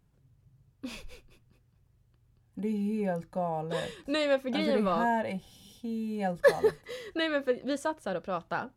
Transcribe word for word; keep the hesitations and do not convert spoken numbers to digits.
Det är helt galet. Nej men för grejen alltså, det var... det här är helt galet. Nej men för vi satt så här och pratade.